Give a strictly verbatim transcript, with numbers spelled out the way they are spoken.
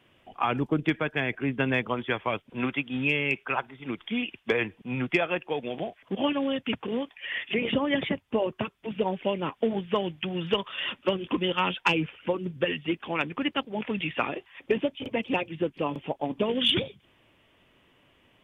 Ah, nous comptons pas qu'un crise dans une grande surface. Nous avons gagné claque ici, nous qui, ben, nous t'arrêtons quoi, on va. Rendons un peu compte, les gens y achètent portables pour les enfants, on a onze ans, douze ans, dans le commérage, iPhone, belles écrans là. Mais ne connais pas comment on dit ça, hein. Mais ça, tu sais pas qu'il y a des autres enfants en danger.